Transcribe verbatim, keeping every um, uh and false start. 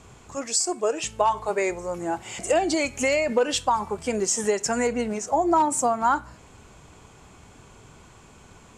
kurucusu Barış Banko Bey bulunuyor. Öncelikle Barış Banko kimdir? Sizleri tanıyabilir miyiz? Ondan sonra